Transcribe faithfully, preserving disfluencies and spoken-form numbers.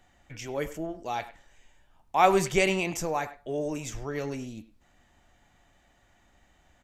joyful. Like, I was getting into like all these really